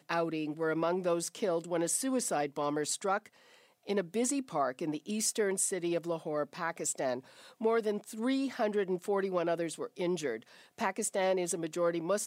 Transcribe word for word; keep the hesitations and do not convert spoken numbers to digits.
outing were among those killed when a suicide bomber struck in a busy park in the eastern city of Lahore, Pakistan. More than three hundred forty-one others were injured. Pakistan is a majority Muslim